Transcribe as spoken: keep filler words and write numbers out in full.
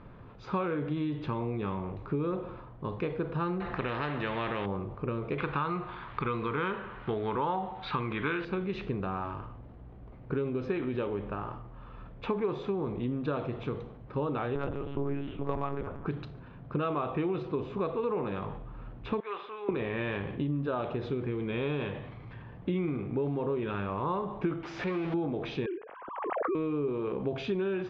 설기정령, 그 어, 깨끗한 그러한 영화로운 그런 깨끗한 그런 거를 목으로 성기를 설기시킨다. 그런 것에 의지하고 있다. 초교, 수운, 임자, 개축 더 난리나죠. 수가 많으니까 그, 그나마 대운에서도 수가 또 들어오네요. 초교, 수운에 임자, 개수, 대운에 잉, 뭐뭐로 인하여 득, 생부, 목신, 그 목신을